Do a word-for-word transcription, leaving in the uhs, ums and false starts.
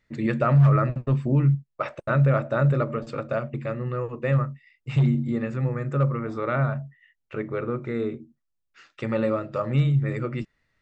tú y yo estábamos hablando full, bastante, bastante, la profesora estaba explicando un nuevo tema y, y en ese momento la profesora, recuerdo que, que me levantó a mí, me dijo que